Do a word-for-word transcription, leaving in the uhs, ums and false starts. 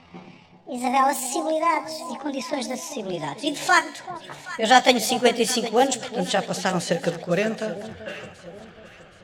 Isabel, acessibilidades e condições de acessibilidades. E, de facto, eu já tenho cinquenta e cinco anos, portanto já passaram cerca de quarenta.